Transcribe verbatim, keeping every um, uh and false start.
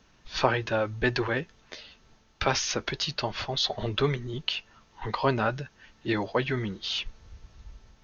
Farida Bedwei passe sa petite enfance en Dominique, en Grenade et au Royaume-Uni.